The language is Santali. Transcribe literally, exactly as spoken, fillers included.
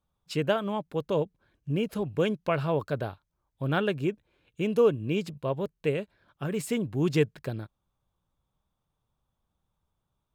ᱪᱮᱫᱟᱜ ᱱᱚᱶᱟ ᱯᱚᱛᱚᱵ ᱱᱤᱛᱦᱚᱸ ᱵᱟᱹᱧ ᱯᱟᱲᱦᱟᱣ ᱟᱠᱟᱫᱟ ᱚᱱᱟ ᱞᱟᱹᱜᱤᱫ ᱤᱧ ᱫᱚ ᱱᱤᱡ ᱵᱟᱵᱚᱫᱛᱮ ᱟᱹᱲᱤᱥᱤᱧ ᱵᱩᱡᱷ ᱮᱫ ᱠᱟᱱᱟ ᱾